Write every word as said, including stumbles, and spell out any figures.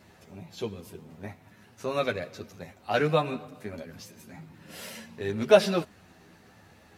ね、処分するものね。その中でちょっとね、アルバムっていうのがありましてですね、えー、昔の